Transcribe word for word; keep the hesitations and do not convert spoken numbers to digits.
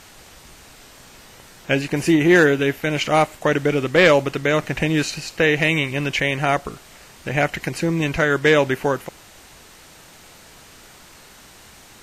As you can see here, they finished off quite a bit of the bale, but the bale continues to stay hanging in the chain hopper. They have to consume the entire bale before it falls.